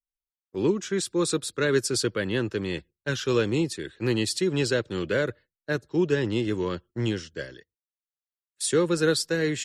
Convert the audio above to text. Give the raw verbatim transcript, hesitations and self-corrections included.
Лучший способ справиться с оппонентами — ошеломить их, нанести внезапный удар, откуда они его не ждали. Все возрастающее